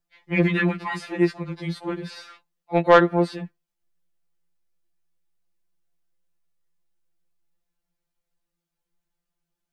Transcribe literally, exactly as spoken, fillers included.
Minha vida é muito mais feliz quando eu tenho escolhas. Concordo com você.